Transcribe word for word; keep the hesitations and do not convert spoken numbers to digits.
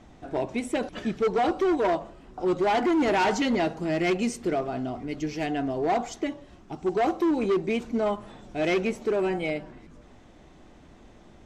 popisa i pogotovo odlaganje rađanja koje je registrovano među ženama uopšte, a pogotovo je bitno registrovanje